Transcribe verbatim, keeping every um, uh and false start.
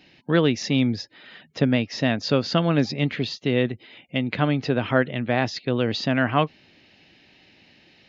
really seems to make sense. So if someone is interested in coming to the Heart and Vascular Center, how